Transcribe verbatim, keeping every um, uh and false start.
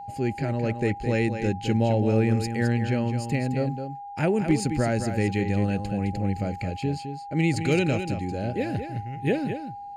Hopefully kind of like they played the Jamal Williams, Aaron Jones tandem. I wouldn't be surprised if A J Dillon had twenty, twenty-five catches. I mean, he's good enough to do that. Yeah, yeah, yeah.